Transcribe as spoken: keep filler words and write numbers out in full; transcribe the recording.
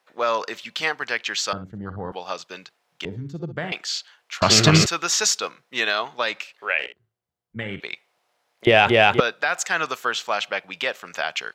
Well, if you can't protect your son from your horrible husband, give him to the banks. Trust him to the system, you know? Like, right. Maybe. Yeah, yeah. But that's kind of the first flashback we get from Thatcher.